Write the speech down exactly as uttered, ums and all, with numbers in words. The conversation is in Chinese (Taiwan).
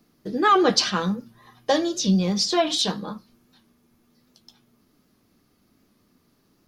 那么长，等你几年算什么